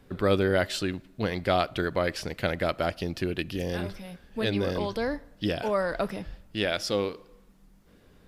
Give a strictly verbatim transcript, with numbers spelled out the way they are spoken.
My brother actually went and got dirt bikes and then kind of got back into it again. Okay. When and you then, were older? Yeah. Or, okay. Yeah. So